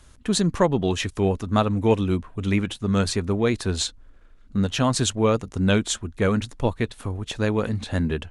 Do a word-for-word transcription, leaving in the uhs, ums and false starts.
It was improbable, she thought, that Madame Gordeloup would leave it to the mercy of the waiters, and the chances were that the notes would go into the pocket for which they were intended.